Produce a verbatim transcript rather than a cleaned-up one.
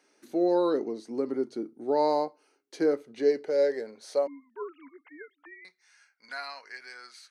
Before, it was limited to RAW, TIFF, JPEG, and some versions of P S D. Now it is